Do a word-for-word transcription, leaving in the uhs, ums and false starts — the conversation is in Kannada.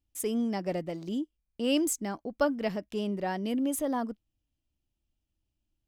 ಸಿಂಗ್ ನಗರದಲ್ಲಿ ಏಮ್ಸ್‌ನ ಉಪಗ್ರಹ ಕೇಂದ್ರ ನಿರ್ಮಿಸಲಾಗು